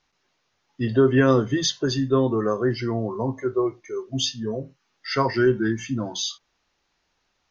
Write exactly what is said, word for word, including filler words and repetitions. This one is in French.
Il devient vice-président de la région Languedoc-Roussillon, chargé des finances.